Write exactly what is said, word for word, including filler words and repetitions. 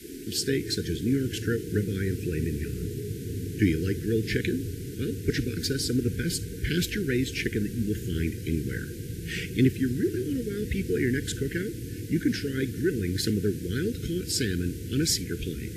Steaks such as New York strip, ribeye, and filet mignon. Do you like grilled chicken? Well, ButcherBox has some of the best pasture-raised chicken that you will find anywhere. And if you really want to wow people at your next cookout, you can try grilling some of their wild-caught salmon on a cedar plank.